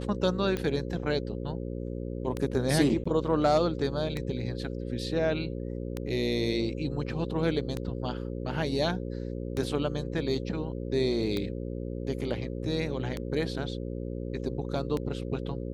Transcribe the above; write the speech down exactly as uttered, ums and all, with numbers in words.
afrontando diferentes retos, ¿no? Porque tenés sí. aquí por otro lado el tema de la inteligencia artificial eh, y muchos otros elementos más, más allá de solamente el hecho de, de que la gente o las empresas estén buscando presupuestos